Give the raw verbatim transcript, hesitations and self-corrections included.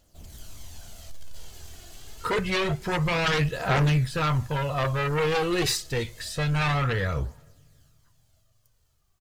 Could you provide an example of a realistic scenario?